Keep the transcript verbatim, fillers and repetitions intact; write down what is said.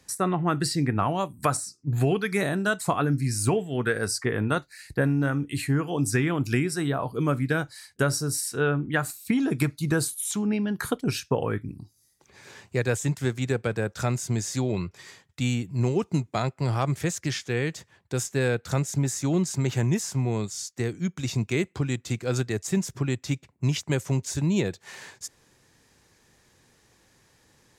dann noch mal ein bisschen genauer, was wurde geändert, vor allem wieso wurde es geändert, denn ähm, ich höre und sehe und lese ja auch immer wieder, dass es äh, ja viele gibt, die das zunehmend kritisch beäugen. Ja, da sind wir wieder bei der Transmission. Die Notenbanken haben festgestellt, dass der Transmissionsmechanismus der üblichen Geldpolitik, also der Zinspolitik, nicht mehr funktioniert.